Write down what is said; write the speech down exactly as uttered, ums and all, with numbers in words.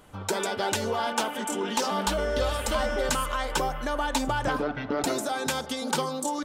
Galagali water fi cool your thirst. Hype them a hype but nobody bother. Designer King Kong.